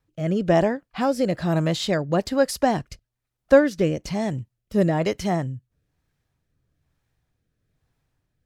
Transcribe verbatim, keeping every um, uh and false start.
Any better? Housing economists share what to expect. Thursday at ten. Tonight at ten.